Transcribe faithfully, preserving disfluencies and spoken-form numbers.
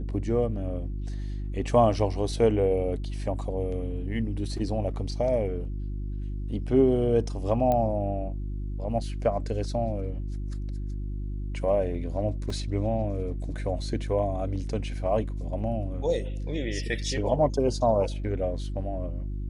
podium. euh, et tu vois, un George Russell euh, qui fait encore euh, une ou deux saisons là comme ça, euh, il peut être vraiment, vraiment super intéressant, euh, tu vois, et vraiment possiblement euh, concurrencer, tu vois, un Hamilton chez Ferrari, quoi. Vraiment, euh, Oui, oui, oui, c'est c'est effectivement. vraiment intéressant ouais, à suivre là en ce moment. euh.